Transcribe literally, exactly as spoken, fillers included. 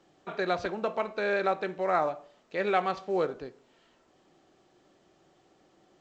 La segunda parte de la temporada, que es la más fuerte,